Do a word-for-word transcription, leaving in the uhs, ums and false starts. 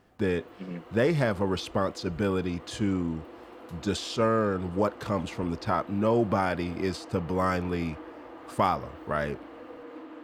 that mm-hmm. they have a responsibility to discern what comes from the top. Nobody is to blindly follow, right?